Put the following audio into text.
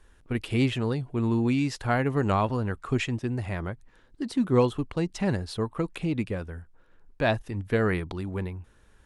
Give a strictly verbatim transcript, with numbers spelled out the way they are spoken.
But occasionally, when Louise tired of her novel and her cushions in the hammock, the two girls would play tennis or croquet together, Beth invariably winning.